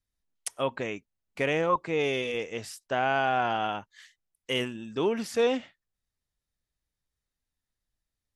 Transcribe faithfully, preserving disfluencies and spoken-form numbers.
Ok, creo que está el dulce,